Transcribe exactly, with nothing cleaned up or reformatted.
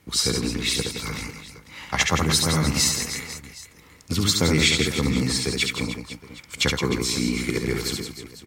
Usedli się tady, až pak dostala lístek. Zůstal ještě v tom městečku, v Čakovicích, kde byl